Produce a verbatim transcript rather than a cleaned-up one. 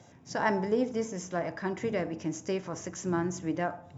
so I believe this is like a country that we can stay for six months without